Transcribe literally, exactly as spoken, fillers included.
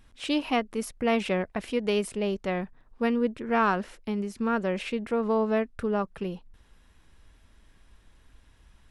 She had this pleasure a few days later, when with Ralph and his mother she drove over to Lochley.